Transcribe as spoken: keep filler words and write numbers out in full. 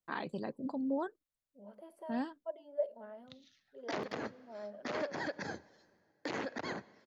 Tại thì lại cũng không muốn. Ủa thế sao? Đó. Có đi dạy ngoài không? Đi làm thêm ngoài ở đâu không?